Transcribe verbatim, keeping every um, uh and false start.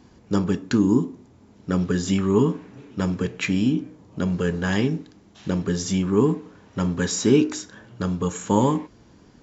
number two, number zero, number three, number nine, number zero, number six, number four,